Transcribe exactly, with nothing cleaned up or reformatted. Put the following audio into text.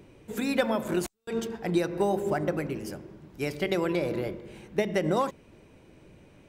freedom of research and eco-fundamentalism. Yesterday only I read that the notion